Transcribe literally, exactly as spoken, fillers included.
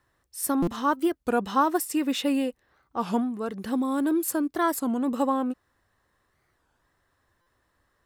सम्भाव्यप्रभावस्य विषये अहं वर्धमानं सन्त्रासम् अनुभवामि।